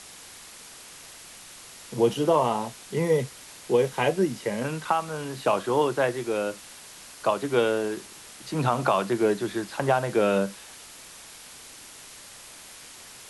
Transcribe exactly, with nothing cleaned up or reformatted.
我知道啊，因为我孩子以前他们小时候在这个搞这个，经常搞这个，就是参加那个